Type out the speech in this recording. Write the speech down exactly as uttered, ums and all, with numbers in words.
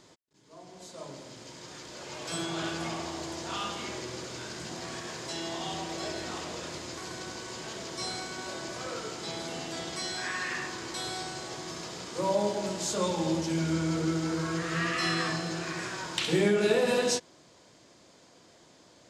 Roman soldier, fearless.